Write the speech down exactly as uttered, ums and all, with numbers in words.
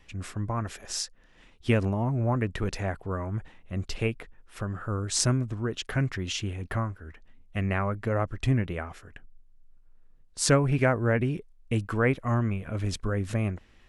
from Boniface. He had long wanted to attack Rome and take from her some of the rich countries she had conquered, and now a good opportunity offered. So he got ready a great army of his brave Vandals.